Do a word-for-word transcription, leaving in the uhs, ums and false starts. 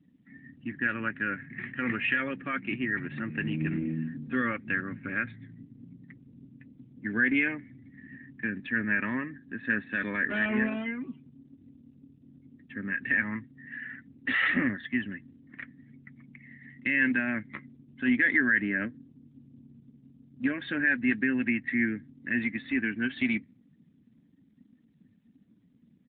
You've got like a kind of a shallow pocket here, but something you can throw up there real fast. Your radio, go ahead and turn that on. This has satellite radio. Turn that down. Excuse me. And uh, so you got your radio. You also have the ability to, as you can see, there's no C D.